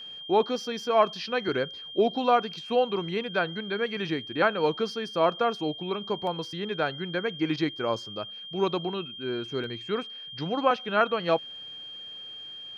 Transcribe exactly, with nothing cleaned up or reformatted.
Vaka sayısı artışına göre okullardaki son durum yeniden gündeme gelecektir. Yani vaka sayısı artarsa okulların kapanması yeniden gündeme gelecektir aslında. Burada bunu e, söylemek istiyoruz. Cumhurbaşkanı Erdoğan yap